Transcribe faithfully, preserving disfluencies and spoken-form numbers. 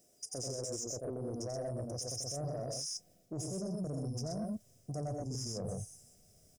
Els lesos que colonitzaven aquestes terres ho feien per mitjà de la visió.